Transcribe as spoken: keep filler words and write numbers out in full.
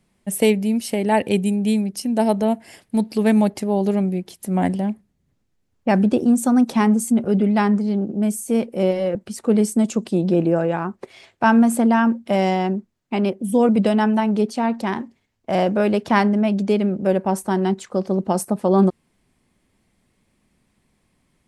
sevdiğim şeyler edindiğim için daha da mutlu ve motive olurum büyük ihtimalle. Ya bir de insanın kendisini ödüllendirilmesi e, psikolojisine çok iyi geliyor ya. Ben mesela e, hani zor bir dönemden geçerken e, böyle kendime giderim böyle pastaneden çikolatalı pasta falan